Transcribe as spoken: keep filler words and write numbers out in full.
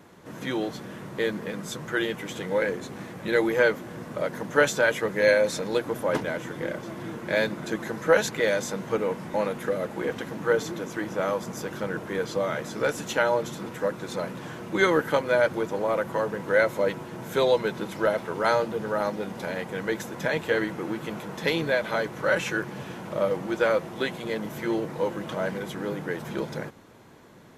fuels in, in some pretty interesting ways. You know, we have uh, compressed natural gas and liquefied natural gas. And to compress gas and put it on a truck, we have to compress it to three thousand six hundred P S I. So that's a challenge to the truck design. We overcome that with a lot of carbon graphite filament that's wrapped around and around the tank, and it makes the tank heavy, but we can contain that high pressure uh, without leaking any fuel over time, and it's a really great fuel tank.